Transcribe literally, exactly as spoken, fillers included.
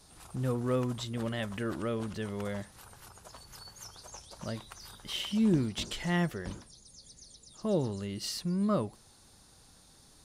no roads, and you want to have dirt roads everywhere. Like, huge cavern. Holy smoke.